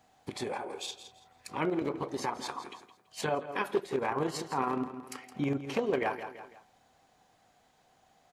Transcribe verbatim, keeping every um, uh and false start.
for two hours. I'm going to go put this outside. So after two hours, um, you kill the reactor.